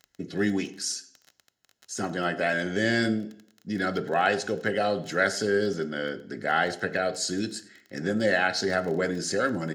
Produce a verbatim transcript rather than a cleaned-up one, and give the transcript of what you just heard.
in three weeks, something like that. And then, you know, the brides go pick out dresses and the, the guys pick out suits. And then they actually have a wedding ceremony.